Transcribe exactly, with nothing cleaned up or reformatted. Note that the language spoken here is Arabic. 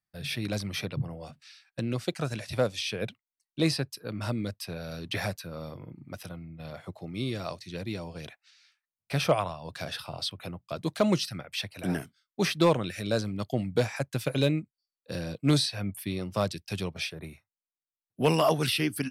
شيء لازم نشير لأبو نواف، أنه فكرة الاحتفاء في الشعر ليست مهمة جهات مثلا حكومية أو تجارية أو غيره. كشعراء وكأشخاص وكنقاد وكمجتمع بشكل عام، نعم. وش دورنا الحين لازم نقوم به حتى فعلا نسهم في إنضاج التجربة الشعرية؟ والله أول شيء في